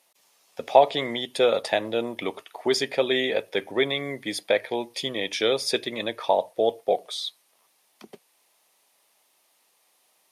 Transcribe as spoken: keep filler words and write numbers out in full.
The parking meter attendant looked quizzically at the grinning, bespectacled teenager sitting in a cardboard box.